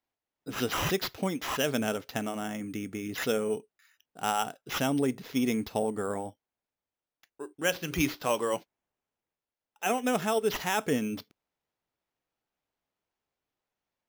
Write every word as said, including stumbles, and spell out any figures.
It's a six point seven out of ten on IMDb, so uh, soundly defeating Tall Girl. Rest in peace, Tall Girl. I don't know how this happened.